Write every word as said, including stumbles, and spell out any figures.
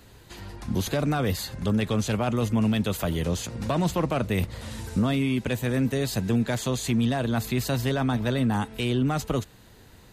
Buscar naves donde conservar los monumentos falleros. Vamos por parte. No hay precedentes de un caso similar en las fiestas de la Magdalena. El más próximo